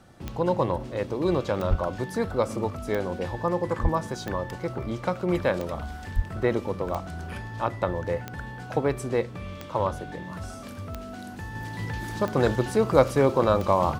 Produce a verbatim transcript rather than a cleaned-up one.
この子の、えーと、ウーノちゃんなんかは物欲がすごく強いので、他の子とかませてしまうと結構威嚇みたいのが出ることがあったので、個別でかませてます。ちょっとね物欲が強い子なんかは